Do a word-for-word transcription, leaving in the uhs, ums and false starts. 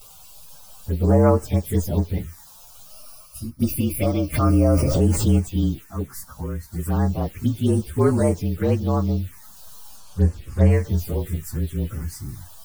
The Valero Texas Open. T P C San Antonio, the A T and T Oaks course, designed by P G A Tour legend Greg Norman, with player consultant Sergio Garcia.